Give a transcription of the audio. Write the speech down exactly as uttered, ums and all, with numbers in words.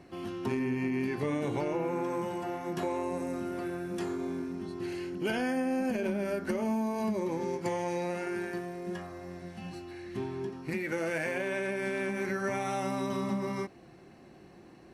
Leave-a-home, boys, let go, boys, heave a head